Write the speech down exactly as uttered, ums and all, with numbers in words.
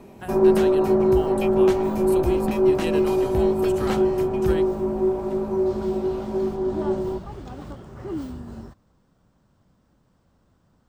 And that's how you know the multiply. So easy, you get it on your own first try. Drink.